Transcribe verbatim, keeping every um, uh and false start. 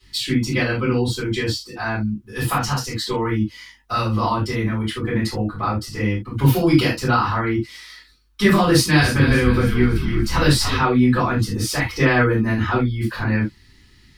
street together, but also just um, a fantastic story of our dinner, which we're going to talk about today. But before we get to that, Harry, give our listener a bit of an overview of you. Tell us how you got into the sector and then how you kind of